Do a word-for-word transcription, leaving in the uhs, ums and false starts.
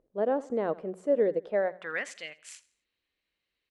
Let us now consider the characteristics.